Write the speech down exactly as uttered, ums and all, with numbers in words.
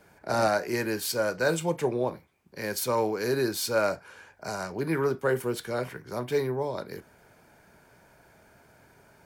Uh, it is uh, that is what they're wanting, and so it is. Uh, uh, we need to really pray for this country, because I'm telling you what, if